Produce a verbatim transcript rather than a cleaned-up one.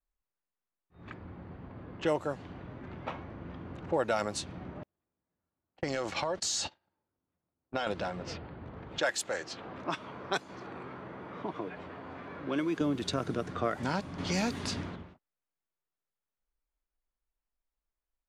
Joker. Four of diamonds. King of hearts. Nine of diamonds. Jack of spades. Oh. When are we going to talk about the car? Not yet.